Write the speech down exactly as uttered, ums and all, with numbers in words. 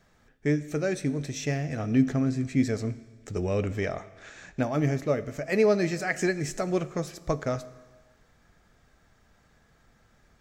for those who want to share in our newcomers' enthusiasm for the world of V R. Now, I'm your host, Laurie, but for anyone who's just accidentally stumbled across this podcast,